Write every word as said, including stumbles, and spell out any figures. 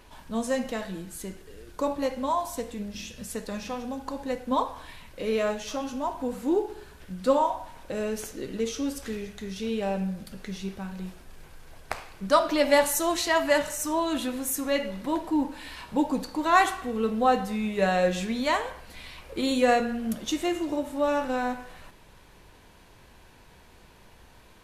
dans un carré. C'est complètement, c'est une, c'est un changement complètement, et un changement pour vous dans euh, les choses que, que j'ai euh, que j'ai parlé. Donc les Verseaux, chers Verseaux, je vous souhaite beaucoup, beaucoup de courage pour le mois du euh, juillet. Et euh, je vais vous revoir... Euh,